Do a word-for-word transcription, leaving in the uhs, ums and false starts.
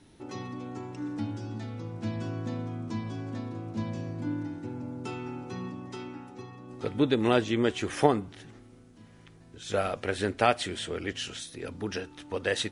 Kad budem mlađi imaću fond za prezentaciju svoje ličnosti, a budžet po deset